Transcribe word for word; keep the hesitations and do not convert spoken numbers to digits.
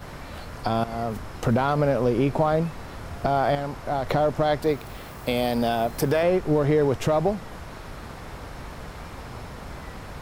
uh, predominantly equine uh, and, uh, chiropractic, and uh, today we're here with Trouble.